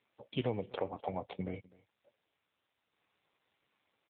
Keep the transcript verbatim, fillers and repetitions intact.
이름은 들어봤던 것 같은데.